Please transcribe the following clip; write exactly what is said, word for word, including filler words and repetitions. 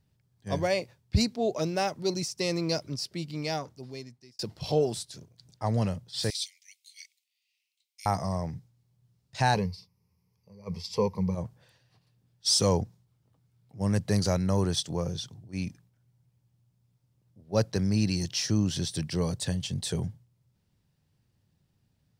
Yeah. All right? People are not really standing up and speaking out the way that they're supposed to. I want to say something real quick. I, um, patterns, like I was talking about. So one of the things I noticed was we, what the media chooses to draw attention to.